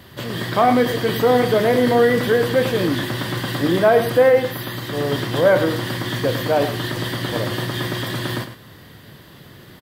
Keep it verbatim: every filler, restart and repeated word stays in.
Comments or concerns on any marine transmission in the United States or wherever, you got Skype, whatever.